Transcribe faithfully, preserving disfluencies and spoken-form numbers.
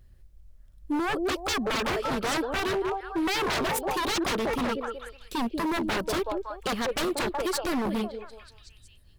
ମୁଁ ଏକ ବଡ଼ ହୀରା ଉପରେ ମୋ ମନ ସ୍ଥିର କରିଥିଲି, କିନ୍ତୁ ମୋ ବଜେଟ୍ ଏହା ପାଇଁ ଯଥେଷ୍ଟ ନୁହେଁ।